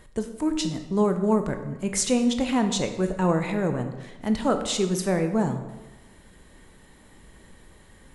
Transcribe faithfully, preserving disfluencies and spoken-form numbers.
The fortunate Lord Warburton exchanged a handshake with our heroine and hoped she was very well.